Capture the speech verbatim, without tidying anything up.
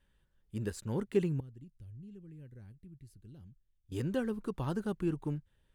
இந்த ஸ்நோர்கெலிங் மாதிரி தண்ணில விளையாடுற ஆக்டிவிட்டீஸுக்குலாம் எந்த அளவுக்கு பாதுகாப்பு இருக்கும்?